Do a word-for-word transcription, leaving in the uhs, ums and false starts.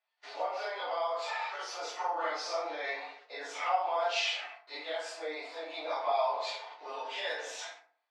One thing about Christmas Program Sunday is how much it gets me thinking about little kids.